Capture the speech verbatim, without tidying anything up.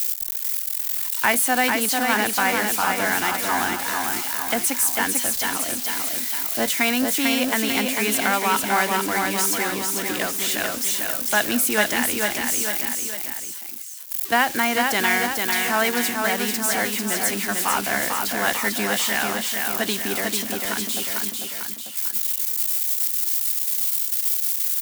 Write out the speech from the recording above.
I said I need to run it by your father, and I told him it's expensive, Dally. The training fee and the entries are a lot more than we're used to with the Oak shows. Let me see what Daddy thinks. That night at dinner, Callie was ready to start convincing her father to let her do the show, but he beat her to the punch.